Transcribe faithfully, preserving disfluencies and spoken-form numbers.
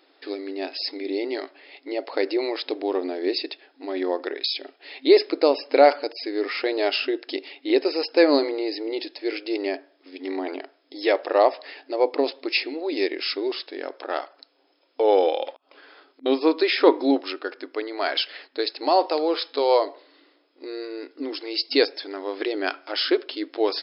меня смирению, необходимому, чтобы уравновесить мою агрессию. Я испытал страх от совершения ошибки, и это заставило меня изменить утверждение «внимание». Я прав на вопрос, почему я решил, что я прав. О, ну тут еще глубже, как ты понимаешь. То есть мало того, что м- нужно, естественно, во время ошибки и после